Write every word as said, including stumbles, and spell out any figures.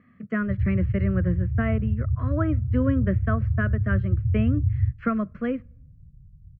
down there trying to fit in with a society. You're always doing the self-sabotaging thing from a place